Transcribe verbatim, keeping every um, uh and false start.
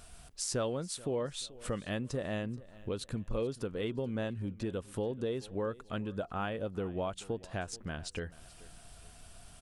Selwyn's force, from end to end, was composed of able men who did a full day's work under the eye of their watchful taskmaster.